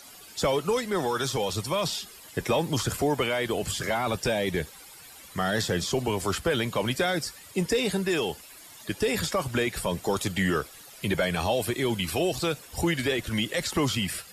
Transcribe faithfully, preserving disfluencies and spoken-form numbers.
zou het nooit meer worden zoals het was. Het land moest zich voorbereiden op schrale tijden. Maar zijn sombere voorspelling kwam niet uit. Integendeel, de tegenslag bleek van korte duur. In de bijna halve eeuw die volgde groeide de economie explosief.